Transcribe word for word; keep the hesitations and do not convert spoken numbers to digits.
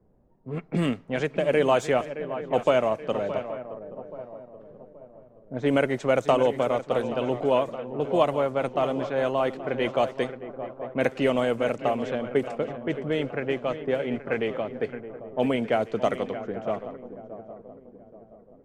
Ja sitten erilaisia operaattoreita. Esimerkiksi vertailuoperaattorit, niiden lukuarvojen vertailemiseen ja like-predikaatti, merkkijonojen vertaamiseen, between-predikaatti ja in-predikaatti omiin käyttötarkoituksiinsa.